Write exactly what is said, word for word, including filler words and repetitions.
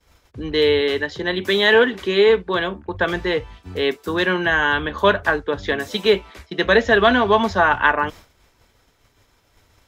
de Nacional y Peñarol, que bueno, justamente eh, tuvieron una mejor actuación. Así que, si te parece, Albano, vamos a arrancar